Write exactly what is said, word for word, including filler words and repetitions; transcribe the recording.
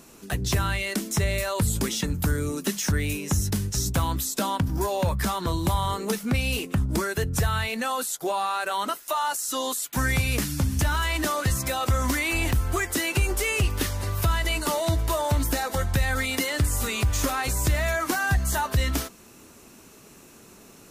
A giant tail swishing through the trees. Stomp, stomp, roar, come along with me. We're the Dino Squad on a fossil spree. Dino discovery, we're digging deep, finding old bones that were buried in sleep. Triceratops.